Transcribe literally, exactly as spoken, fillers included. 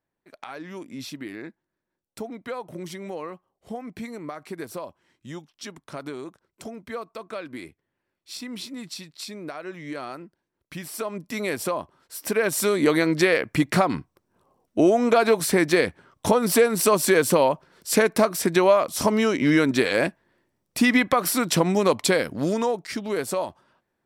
알유 이십일, 통뼈 공식몰 홈핑 마켓에서 육즙 가득 통뼈 떡갈비, 심신이 지친 나를 위한 비썸띵에서 스트레스 영양제 비캄, 온가족 세제 컨센서스에서 세탁 세제와 섬유 유연제, 티비박스 전문 업체 우노 큐브에서